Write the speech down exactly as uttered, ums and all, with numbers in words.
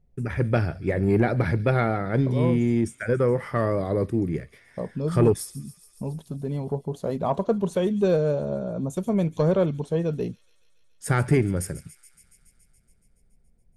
بحبها يعني، لا بحبها، عندي خلاص. استعداد اروحها على طول يعني. طب نظبط، خلاص. نظبط الدنيا ونروح بورسعيد. اعتقد بورسعيد آه، مسافة من القاهرة لبورسعيد قد ايه؟ ساعتين مثلا.